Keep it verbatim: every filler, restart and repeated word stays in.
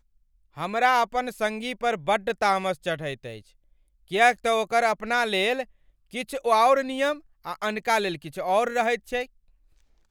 हमरा अपन सङ्गी पर बड्ड तामस चढ़ैत अछि किएक तँ ओकर अपना लेल किछु आओर नियम आ अनका लेल किछु आओर रहैत छैक।